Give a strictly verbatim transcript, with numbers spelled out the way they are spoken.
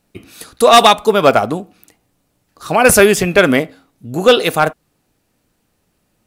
तो अब आपको मैं बता दूं, हमारे सर्विस सेंटर में गूगल एफ आर